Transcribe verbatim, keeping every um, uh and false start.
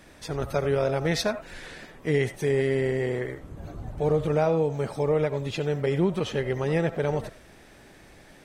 Ya no está arriba de la mesa. Este, por otro lado, mejoró la condición en Beirut, o sea que mañana esperamos